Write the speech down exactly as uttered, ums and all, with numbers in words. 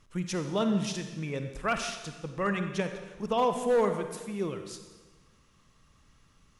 Preacher lunged at me and thrashed at the burning jet with all four of its feelers.